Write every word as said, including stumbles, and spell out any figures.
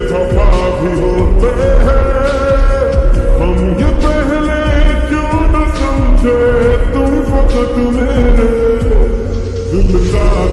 खफा भी होते हैं हम ये पहले क्यों न समझे तुम वक्त मेरे दिल का